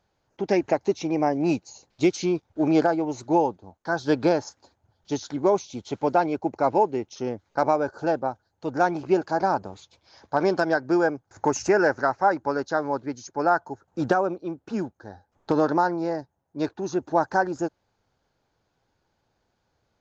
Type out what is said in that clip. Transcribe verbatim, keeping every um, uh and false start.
Tutaj praktycznie nie ma nic. Dzieci umierają z głodu. Każdy gest życzliwości, czy podanie kubka wody, czy kawałek chleba, to dla nich wielka radość. Pamiętam, jak byłem w kościele w Rafah i poleciałem odwiedzić Polaków i dałem im piłkę. To normalnie niektórzy płakali ze